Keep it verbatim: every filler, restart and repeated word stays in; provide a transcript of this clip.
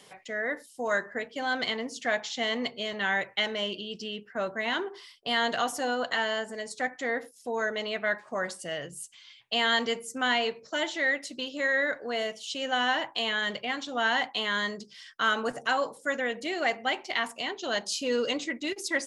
for curriculum and instruction in our M A E D program, and also as an instructor for many of our courses. And it's my pleasure to be here with Sheila and Angela. And um, without further ado, I'd like to ask Angela to introduce herself